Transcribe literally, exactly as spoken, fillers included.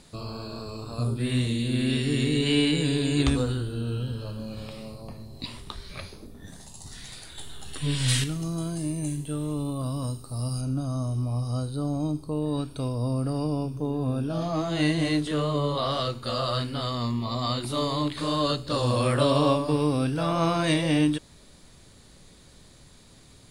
हबीब बुलाए जो आका नमाज़ों को तोड़ो, बुलाए जो आका नमाज़ों को तोड़ो, बुलाए जो